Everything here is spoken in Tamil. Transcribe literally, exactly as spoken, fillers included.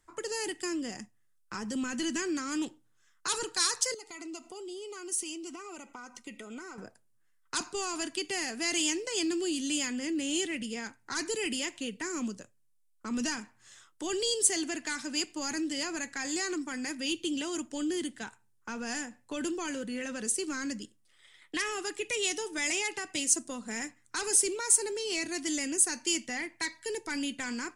அப்படிதான் இருக்காங்க. அது மாதிரிதான் நானும். அவர் காய்ச்சல்ல கடந்தப்போ நீ நானும் சேர்ந்துதான் அவரை பார்த்துக்கிட்டோன்னா அவ அப்போ அவர்கிட்ட வேற எந்த எண்ணமும் இல்லையான்னு நேரடியா அதிரடியா கேட்டான் அமுதம். அமுதா, பொன்னியின் செல்வருக்காகவே பிறந்து அவரை கல்யாணம் பண்ண வெயிட்டிங்ல ஒரு பொண்ணு இருக்கா. அவ கொடும்பாளூர் இளவரசி வானதி. நான் அவகிட்ட ஏதோ விளையாட்டா பேச போக அவ சிம்மாசனமே ஏறதில்லைன்னு சத்தியத்தை டக்குன்னு பண்ணிட்டான்னா